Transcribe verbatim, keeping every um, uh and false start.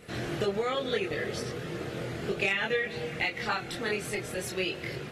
The world leaders who gathered at COP twenty-six this week